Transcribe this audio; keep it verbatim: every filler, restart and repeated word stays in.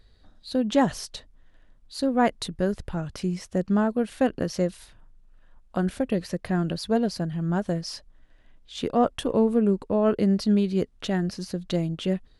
so just, so right to both parties that Margaret felt as if, on Frederick's account as well as on her mother's, she ought to overlook all intermediate chances of danger